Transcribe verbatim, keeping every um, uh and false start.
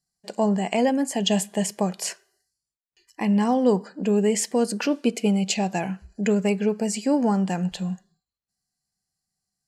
All the elements are just the spots. And now look, do these spots group between each other? Do they group as you want them to?